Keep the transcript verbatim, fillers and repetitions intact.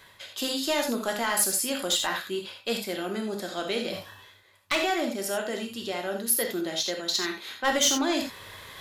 که یکی از نکات اساسی خوشبختی احترام متقابله. اگر انتظار دارید دیگران دوستتون داشته باشن و به شما